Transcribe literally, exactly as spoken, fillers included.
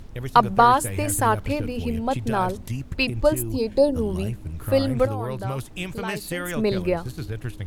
ਅब्बास ਦੇ ਸਾਥੇ ਦੀ ਹਿੰਮਤ ਨਾਲ ਪੀਪਲਸ ਥੀਏਟਰ ਨੂੰ ਵੀ ਫਿਲਮ ਬਣਾਉਣ ਦਾ ਲਾਇਸੈਂਸ ਮਿਲ ਗਿਆ।